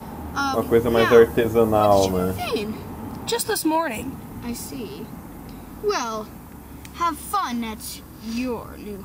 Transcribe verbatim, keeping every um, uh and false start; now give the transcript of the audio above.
Um, Uma coisa mais yeah. artesanal, né? Just this morning. I see. Well, have fun at your new